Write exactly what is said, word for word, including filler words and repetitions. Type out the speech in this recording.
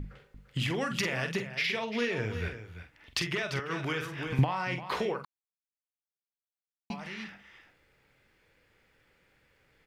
Your dead shall live, together with my corpse.